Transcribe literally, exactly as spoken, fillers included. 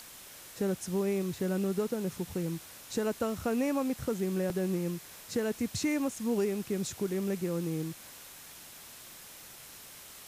של הצבועים, של הנודות הנפוחים, של התרחנים המתחזים לידנים, של הטיפשים הסבורים כי הם שקולים לגאונים.